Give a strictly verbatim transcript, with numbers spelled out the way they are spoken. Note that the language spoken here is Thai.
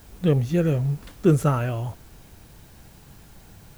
เดิมเฮี้ยเลยตื่นสายหรอ